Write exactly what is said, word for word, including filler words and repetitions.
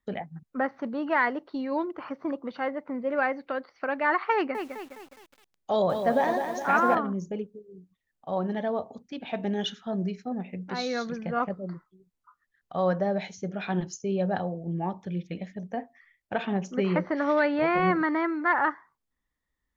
في الاهل. بس بيجي عليكي يوم تحسي انك مش عايزه تنزلي وعايزه تقعدي تتفرجي على حاجه. اه ده بقى ساعات بقى اه بالنسبه لي كده. اه ان انا اروق اوضتي، بحب ان انا اشوفها نظيفه، ما ايوه بحبش بالظبط. الكركبه اللي فيها. اه ده بحس براحه نفسيه بقى، والمعطر اللي في الاخر ده راحه نفسيه. بتحس ان هو ياه اه ما انام بقى.